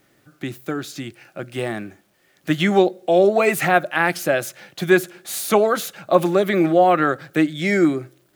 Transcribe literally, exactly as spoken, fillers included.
be thirsty again. That you will always have access to this source of living water that you